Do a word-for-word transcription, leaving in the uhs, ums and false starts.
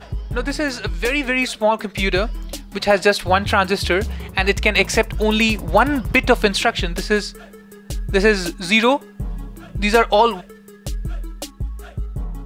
Now this is a very very small computer which has just one transistor and it can accept only one bit of instruction. This is this is zero. These are all